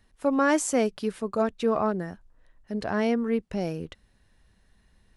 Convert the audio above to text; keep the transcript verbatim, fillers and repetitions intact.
For my sake you forgot your honor, and I am repaid.